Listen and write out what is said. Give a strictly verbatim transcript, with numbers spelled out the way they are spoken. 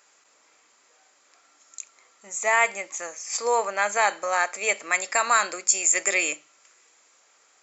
задница слово назад была ответом а не команда уйти из игры